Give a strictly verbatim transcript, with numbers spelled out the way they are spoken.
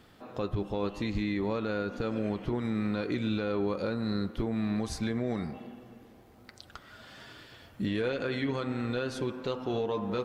حق تقاته ولا تموتن إلا وأنتم مسلمون. يا أيها الناس اتقوا ربكم